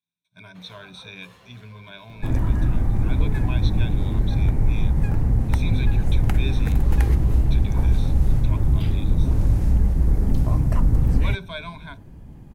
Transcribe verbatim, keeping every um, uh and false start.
And I'm sorry to say it, even with my own life at times. When I look at my schedule, I'm saying, man, it seems like you're too busy to do this, to talk about Jesus. What if I don't have